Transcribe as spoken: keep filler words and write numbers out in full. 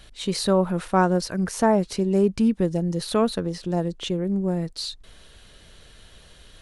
She saw her father's anxiety lay deeper than the source of his later cheering words.